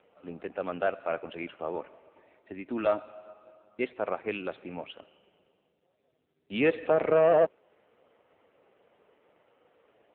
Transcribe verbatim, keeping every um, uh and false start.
le intenta mandar para conseguir su favor. Se titula Esta Rachel lastimosa. Y esta Rachel